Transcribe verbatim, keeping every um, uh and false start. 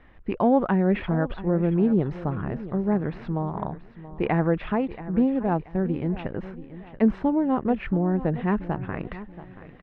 The old Irish harps were of a medium size, or rather small, the average height being about thirty inches, and some were not much more than half that height.